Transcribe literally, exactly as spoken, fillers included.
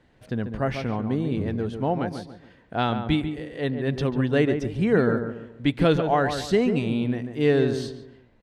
an impression on me in those moments. Um, be, and, and to relate it to here, because our singing is